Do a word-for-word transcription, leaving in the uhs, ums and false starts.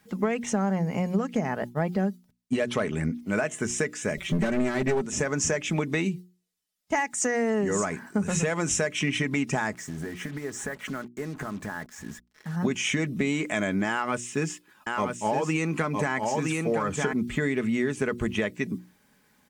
the brakes on and, and look at it. Right, Doug? Yeah, that's right, Lynn. Now, that's the sixth section. Got any idea what the seventh section would be? Taxes. You're right. The seventh section should be taxes. There should be a section on income taxes, uh-huh. which should be an analysis, analysis of all the income taxes all the income for a certain ta- period of years that are projected.